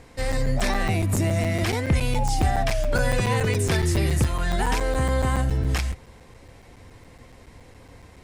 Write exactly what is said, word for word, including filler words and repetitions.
And I didn't need ya, but every touch is ooh la la la.